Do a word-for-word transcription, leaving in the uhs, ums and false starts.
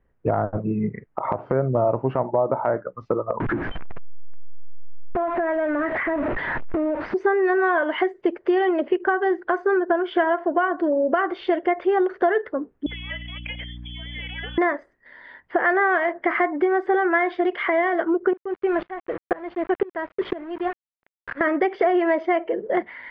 يعني حرفيا ما يعرفوش عن بعض حاجة مثلا أو كده. اه فعلا معاك حق. وخصوصا ان انا لاحظت كتير ان في كابلز اصلا ما كانوش يعرفوا بعض، وبعض الشركات هي اللي اختارتهم ناس. فانا كحد مثلا معايا شريك حياة، لا ممكن يكون في مشاكل، فانا شايفاك انت على السوشيال ميديا ما عندكش اي مشاكل.